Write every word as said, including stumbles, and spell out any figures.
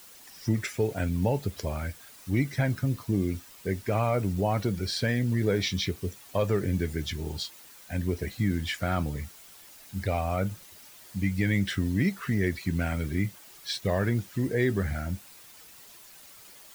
fruitful and multiply, we can conclude that God wanted the same relationship with other individuals and with a huge family. God, beginning to recreate humanity, starting through Abraham,